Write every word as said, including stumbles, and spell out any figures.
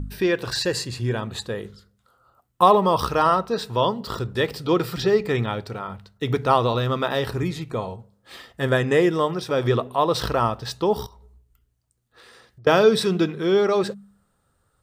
veertig sessies hieraan besteed. Allemaal gratis, want gedekt door de verzekering uiteraard. Ik betaalde alleen maar mijn eigen risico. En wij Nederlanders, wij willen alles gratis, toch? Duizenden euro's